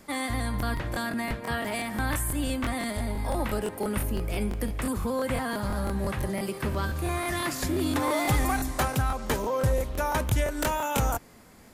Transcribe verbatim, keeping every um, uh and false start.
बातां ने टाले हासी में ओवर कॉन्फिडेंट तू हो रहा मौत ने लिखवा के राशि में।